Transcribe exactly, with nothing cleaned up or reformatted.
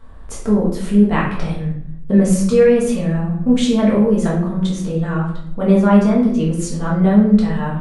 Thoughts flew back to him, the mysterious hero whom she had always unconsciously loved, when his identity was still unknown to her.